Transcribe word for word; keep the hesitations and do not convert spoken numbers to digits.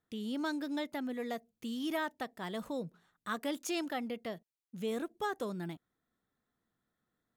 Team അംഗങ്ങൾ തമ്മിലുള്ള തീരാത്ത കലഹവും അകൽച്ചയും കണ്ടിട്ട് വെറുപ്പാ തോന്നണേ.